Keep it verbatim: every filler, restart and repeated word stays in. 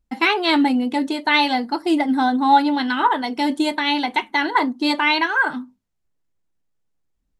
Khác nha, mình kêu chia tay là có khi giận hờn thôi, nhưng mà nó là, là kêu chia tay là chắc chắn là chia tay đó.